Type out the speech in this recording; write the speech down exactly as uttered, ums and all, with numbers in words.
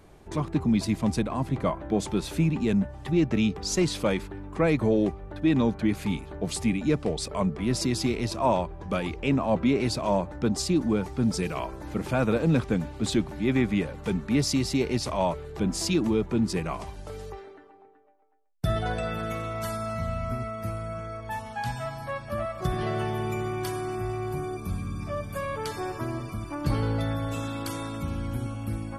Klagtekommissie van Suid-Afrika, posbus vier een twee drie ses vyf, Craig Hall twee nul twee vier of stuur 'n e-pos aan b c c s a by n a b s a punt co punt z a. Vir verdere inligting besoek w w w punt b c c s a punt co punt z a.